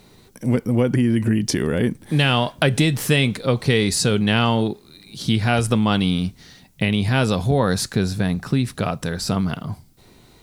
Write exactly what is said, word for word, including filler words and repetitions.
what, what he agreed to, right? Now, I did think, okay, so now he has the money and he has a horse because Van Cleef got there somehow.